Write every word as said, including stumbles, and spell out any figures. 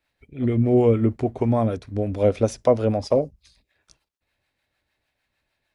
Le mot, euh, le pot commun là et tout. Bon, bref, là, c'est pas vraiment ça.